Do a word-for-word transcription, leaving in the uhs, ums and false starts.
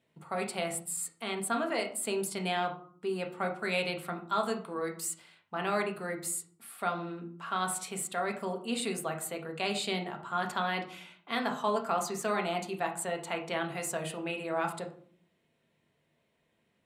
protests, and some of it seems to now be appropriated from other groups, minority groups, from past historical issues like segregation, apartheid, and the Holocaust. We saw an anti-vaxxer take down her social media after